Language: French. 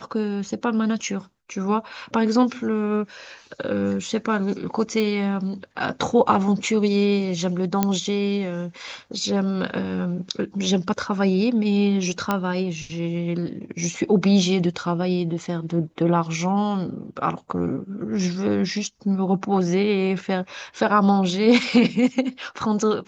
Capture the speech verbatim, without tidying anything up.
que c'est pas ma nature, tu vois. Par exemple, euh, euh, je sais pas, le le côté euh, euh, trop aventurier, j'aime le danger, euh, j'aime euh, j'aime pas travailler, mais je travaille, j'ai, je suis obligée de travailler, de faire de, de l'argent, alors que je veux juste me reposer et faire, faire à manger, prendre,